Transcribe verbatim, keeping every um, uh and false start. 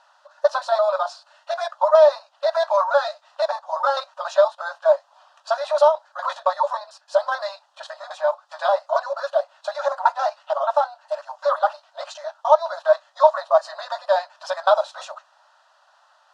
Let's say all of us, hip hip hooray, hip hip hooray, hip hip hooray for Michelle's birthday. So here's your song, requested by your friends, sang by me, just for you, Michelle, today on your birthday. So you have a great day, have a lot of fun, and if you're very lucky, next year on your birthday, your friends might send me back again to sing another special